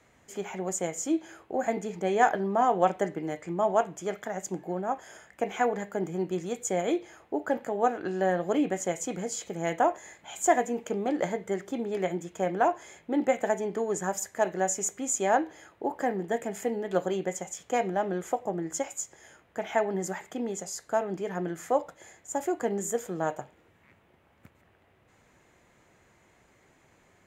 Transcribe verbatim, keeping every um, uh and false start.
فيه الحلوى تاعتي. وعندي هنايا الماء ورد البنات، الماء ورد ديال قرعه مكونه، كنحاول هكا ندهن به اليد تاعي وكنكور الغريبه تاعتي بهذا الشكل هذا حتى غادي نكمل هاد الكميه اللي عندي كامله. من بعد غادي ندوزها في سكر كلاصي سبيسيال وكنبدا كنفند الغريبه تاعتي كامله من الفوق ومن التحت، وكنحاول نهز واحد الكميه تاع السكر ونديرها من الفوق صافي وكننزل في اللاطه.